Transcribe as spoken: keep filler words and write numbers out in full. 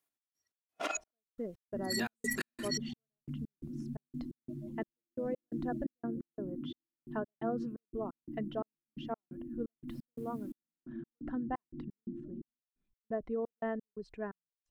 This, but I yeah. while the short spent, and the story went up and down the village, how the elves of Block and John and Charlotte, who left so long ago, would come back to Moonfleet, that the old land was drowned,